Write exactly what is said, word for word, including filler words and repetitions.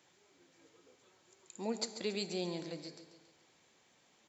мультик приведение для детей